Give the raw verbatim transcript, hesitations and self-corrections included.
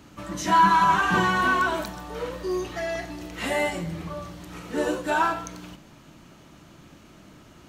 Child, hey, look up.